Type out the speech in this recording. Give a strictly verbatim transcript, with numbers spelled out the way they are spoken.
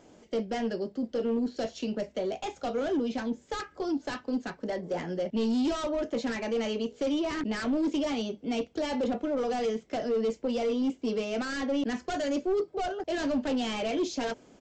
band con tutto il lusso a cinque stelle, e scoprono che lui c'ha un sacco un sacco un sacco di aziende. Negli yogurt c'è una catena di pizzeria, nella musica, nei nightclub c'è pure un locale di spogliarellisti per le madri, una squadra di football e una compagnia aerea. Lui c'ha la